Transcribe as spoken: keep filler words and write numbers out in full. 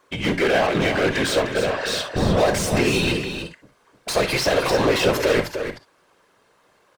You get out and you go do something else. What's the... It's like you said, a combination of things.